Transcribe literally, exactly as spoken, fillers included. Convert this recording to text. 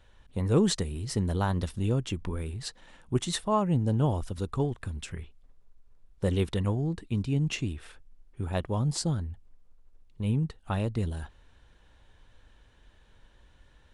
In those days, in the land of the Ojibways, which is far in the north of the Cold Country, there lived an old Indian chief who had one son named Iadilla.